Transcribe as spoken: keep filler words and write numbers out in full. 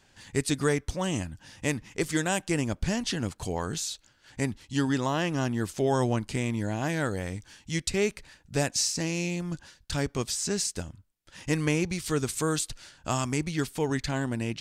It's a great plan. And if you're not getting a pension, of course, and you're relying on your four oh one k and your I R A, you take that same type of system. And maybe for the first, uh, maybe your full retirement age